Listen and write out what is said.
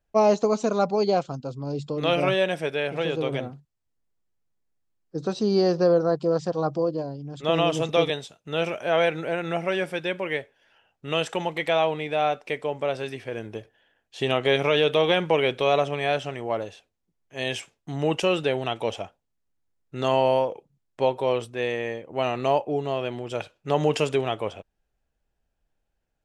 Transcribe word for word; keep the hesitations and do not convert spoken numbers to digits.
Ah, esto va a ser la polla, fantasma No es histórica. rollo N F T, es Esto rollo es de verdad. token. Esto sí es de verdad que va a ser la polla y no es No, coño no, son N F T. tokens. No es, a ver, no no es rollo F T porque no es como que cada unidad que compras es diferente, sino que es rollo token porque todas las unidades son iguales. Es muchos de una cosa, no pocos de, bueno, no uno de muchas, no muchos de una cosa.